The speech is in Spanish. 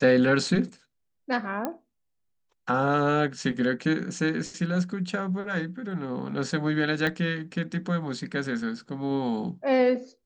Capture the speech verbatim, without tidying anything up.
Taylor Swift. Ajá. Ah, sí, creo que sí, sí la he escuchado por ahí, pero no, no sé muy bien allá qué, qué tipo de música es eso. Es como... Es